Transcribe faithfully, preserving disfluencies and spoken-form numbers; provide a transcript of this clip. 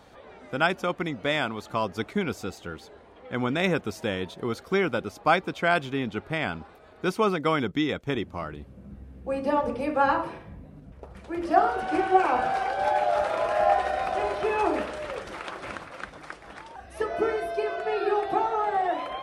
The night's opening band was called Zakuna Sisters, and when they hit the stage, it was clear that despite the tragedy in Japan, this wasn't going to be a pity party. We don't give up. We don't give up. Thank you. So please give me your power.